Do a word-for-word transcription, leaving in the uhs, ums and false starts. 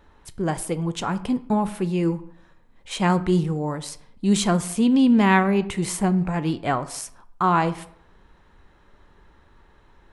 This blessing which I can offer you shall be yours. You shall see me married to somebody else. I've